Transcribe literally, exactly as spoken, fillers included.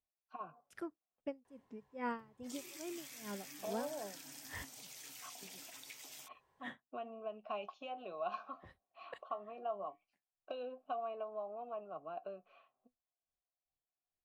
ค่ะก็เป็นจิตวิทยาจริงๆไม่มีแนวหรอกแต่โอ้ว่ามันมันคลายเครียดหรือว่าทำให้เราแบบเออทำไมเรามองว่ามันแบบว่าเออ